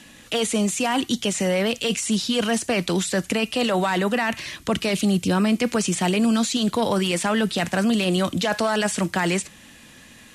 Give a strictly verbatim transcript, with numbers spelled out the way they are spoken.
esencial y que se debe exigir respeto. ¿Usted cree que lo va a lograr? Porque definitivamente, pues si salen unos cinco o diez a bloquear Transmilenio, ya todas las troncales